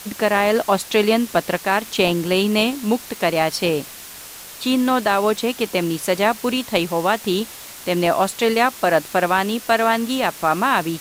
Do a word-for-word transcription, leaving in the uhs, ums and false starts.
કરાયેલ ઓસ્ટ્રેલિયન પત્રકાર ચેંગ લેઈને મુક્ત કર્યા છે. ચીનનો દાવો છે કે તેમની સજા પૂરી થઈ હોવાથી તેમને ઓસ્ટ્રેલિયા પરત ફરવાની પરવાનગી આપવામાં આવી